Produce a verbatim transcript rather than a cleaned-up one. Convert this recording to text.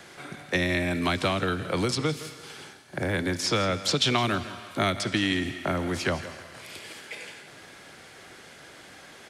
and my daughter, Elizabeth. And it's uh, such an honor uh, to be uh, with y'all.